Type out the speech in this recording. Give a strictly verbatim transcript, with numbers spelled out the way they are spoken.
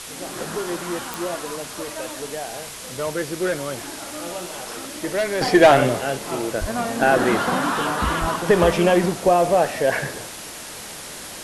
Dove riesci a della scelta a giocare? Abbiamo presi pure noi. Si prende e si danno. Altura. Ah, te macinavi su qua la fascia.